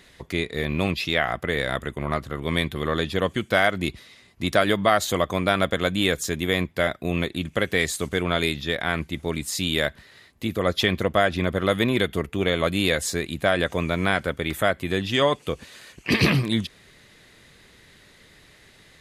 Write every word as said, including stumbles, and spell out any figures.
che eh, non ci apre, apre con un altro argomento, ve lo leggerò più tardi. Di taglio basso, la condanna per la Diaz diventa un, il pretesto per una legge antipolizia. Titolo a centropagina per l'Avvenire, torture alla Diaz, Italia condannata per i fatti del G otto. Il